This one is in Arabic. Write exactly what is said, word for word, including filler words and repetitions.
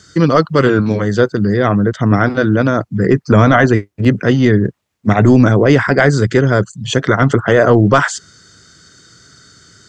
دي من اكبر المميزات اللي هي عملتها معانا، اللي انا بقيت لو انا عايز اجيب اي معلومه او اي حاجه عايز اذاكرها بشكل عام في الحياه او بحث